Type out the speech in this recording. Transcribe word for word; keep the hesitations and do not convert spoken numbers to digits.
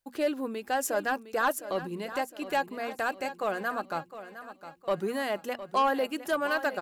मुखेल भुमिका सदां त्याच अभिनेत्याक कित्याक मेळटा तें कळना म्हाका. अभिनयांतलें अ लेगीत जमना ताका.